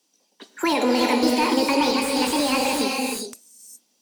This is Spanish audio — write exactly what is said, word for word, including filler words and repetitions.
Juega como mediocampista en el Palmeiras de la Serie A de Brasil.